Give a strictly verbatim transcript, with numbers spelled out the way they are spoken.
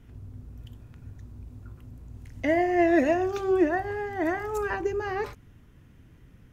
Además